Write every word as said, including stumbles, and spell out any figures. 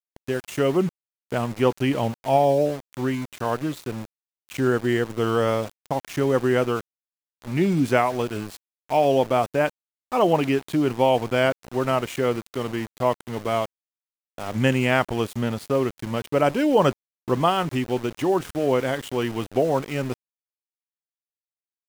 Derek Chauvin, found guilty on all three charges, and sure every other uh, talk show, every other news outlet is all about that. I don't want to get too involved with that. We're not a show that's going to be talking about uh, Minneapolis, Minnesota too much, but I do want to remind people that George Floyd actually was born in the